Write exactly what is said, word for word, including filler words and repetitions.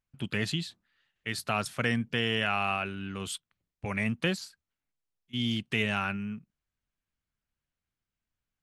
tu tesis, estás frente a los ponentes y te dan